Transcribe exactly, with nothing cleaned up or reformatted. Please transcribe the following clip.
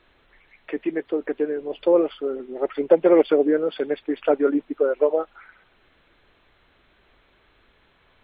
que tiene todo, que tenemos todos los, los representantes de los segovianos en este Estadio Olímpico de Roma.